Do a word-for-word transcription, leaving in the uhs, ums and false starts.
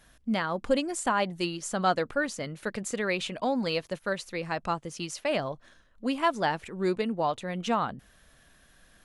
Now, putting aside the some other person for consideration only if the first three hypotheses fail, we have left Reuben, Walter, and John.